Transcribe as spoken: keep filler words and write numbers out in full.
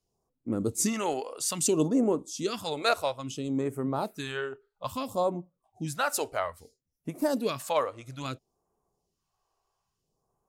but some sort of limud, shiachal mechach, I'm saying mefer matir, a chacham who's not so powerful. He can't do hafara, he can do